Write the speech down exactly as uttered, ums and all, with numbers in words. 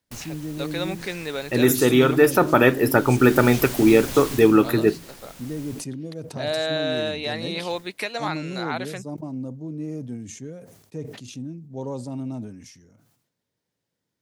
لو كده ممكن نبقى نتقابل. El exterior de esta pared está completamente cubierto de bloques de dile getirme ve tartışma ee, yeri yani demek. هو بيتكلم عن عارف انت zamanla bu neye dönüşüyor? Tek kişinin borazanına dönüşüyor.